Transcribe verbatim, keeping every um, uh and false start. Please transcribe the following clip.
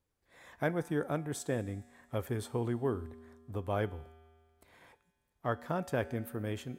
and with your understanding of His holy word, the Bible. Our contact information